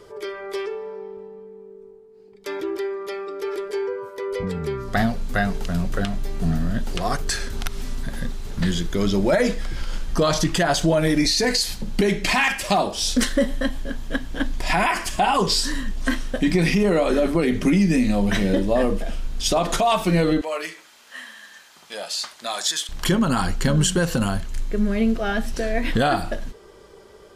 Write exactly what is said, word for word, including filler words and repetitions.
Bow, bow, bow, bow. All right, locked. All right. Music goes away. Gloucestercast one eighty-six. Big packed house. Packed house. You can hear everybody breathing over here. There's a lot of. Stop coughing, everybody. Yes. No, it's just Kim and I. Kim Smith and I. Good morning, Gloucester. Yeah.